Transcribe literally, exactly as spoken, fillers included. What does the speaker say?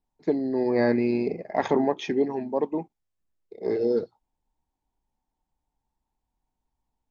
انه يعني اخر ماتش بينهم برضو. آه،